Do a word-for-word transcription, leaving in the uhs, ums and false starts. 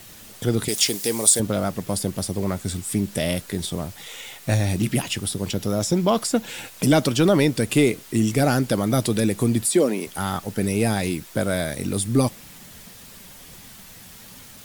credo che Centemero sempre aveva proposta in passato una anche sul fintech, insomma eh, gli piace questo concetto della sandbox. E l'altro aggiornamento è che il garante ha mandato delle condizioni a OpenAI per eh, lo sblocco